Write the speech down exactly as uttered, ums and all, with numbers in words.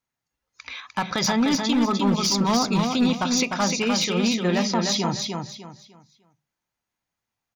Après un Après ultime un rebondissement, rebondissement, il finit par s'écraser sur l'île de l'Ascension.